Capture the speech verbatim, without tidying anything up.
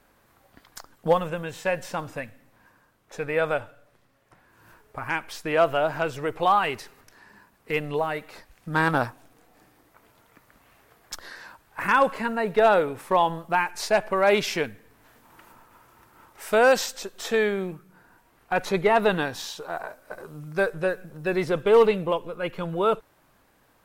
One of them has said something to the other. Perhaps the other has replied in like manner. How can they go from that separation first to a togetherness uh, that, that, that is a building block that they can work